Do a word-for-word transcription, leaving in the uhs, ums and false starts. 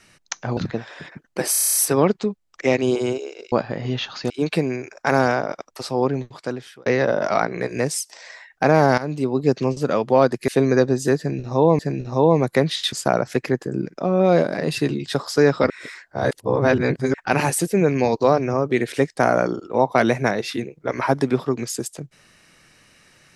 هو كده. بس برضه يعني هو هي الشخصيات. يمكن أنا تصوري مختلف شوية عن الناس. أنا عندي وجهة نظر أو بعد كده الفيلم ده بالذات، إن هو إن هو ما كانش بس على فكرة ال آه إيش الشخصية خرج. هو فعلا أنا حسيت إن الموضوع إن هو بيرفلكت على الواقع اللي إحنا عايشينه لما حد بيخرج من السيستم.